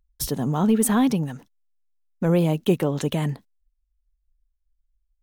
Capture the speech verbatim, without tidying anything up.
to them while he was hiding them. Maria giggled again.